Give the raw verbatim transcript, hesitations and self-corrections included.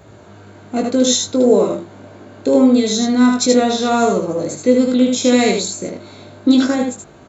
А то что? То мне жена вчера жаловалась. Ты выключаешься. Не хоть